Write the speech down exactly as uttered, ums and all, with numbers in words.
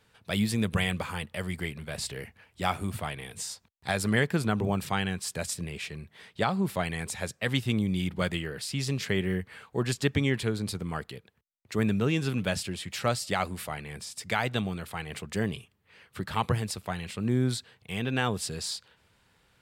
by using the brand behind every great investor, Yahoo Finance. As America's number one finance destination, Yahoo Finance has everything you need, whether you're a seasoned trader or just dipping your toes into the market. Join the millions of investors who trust Yahoo Finance to guide them on their financial journey. For comprehensive financial news and analysis,